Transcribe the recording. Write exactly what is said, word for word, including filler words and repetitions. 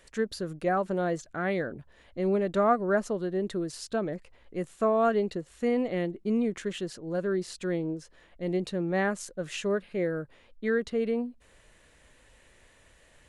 strips of galvanized iron, and when a dog wrestled it into his stomach, it thawed into thin and innutritious leathery strings and into mass of short hair, irritating